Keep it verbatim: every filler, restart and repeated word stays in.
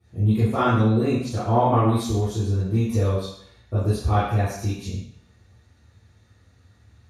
and you can find the links to all my resources and the details of this podcast teaching.